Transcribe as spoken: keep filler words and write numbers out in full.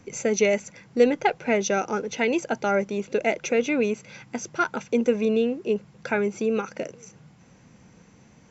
It suggests limited pressure on Chinese authorities to add treasuries as part of intervening in currency markets.